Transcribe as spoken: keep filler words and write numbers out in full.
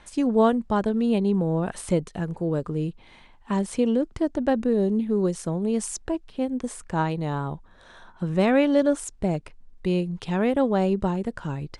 "You won't bother me any more," said Uncle Wiggily, as he looked at the baboon, who was only a speck in the sky now, a very little speck being carried away by the kite.